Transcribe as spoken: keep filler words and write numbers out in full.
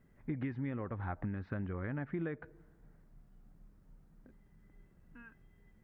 it gives me a lot of happiness and joy, and I feel like